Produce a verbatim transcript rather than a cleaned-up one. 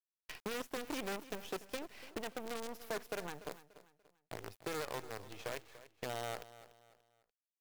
Nie ustępliwym w tym wszystkim i na pewno mnóstwo eksperymentów. Jest tyle od nas dzisiaj.